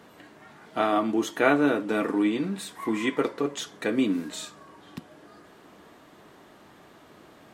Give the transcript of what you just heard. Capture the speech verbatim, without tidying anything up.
A emboscada de roïns, fugir per tots camins.